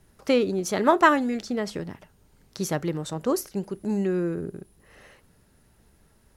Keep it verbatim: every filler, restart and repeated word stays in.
initialement par une multinationale qui s'appelait Monsanto. C'est une, une,